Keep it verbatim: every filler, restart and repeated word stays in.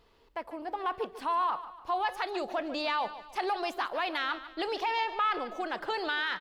แต่คุณก็ต้องรับผิดชอบเพราะว่าฉันอยู่คนเดียวฉันลงไปสระว่ายน้ำแล้วมีแค่แม่บ้านของคุณอ่ะขึ้นมา